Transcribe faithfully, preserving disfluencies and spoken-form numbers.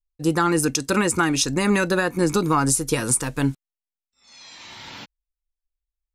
od jedanaest do četrnaest, najviše dnevni od devetnaest do dvadeset jedan stepen.